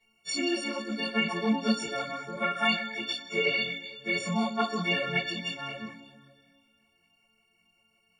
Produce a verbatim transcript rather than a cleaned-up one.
その後で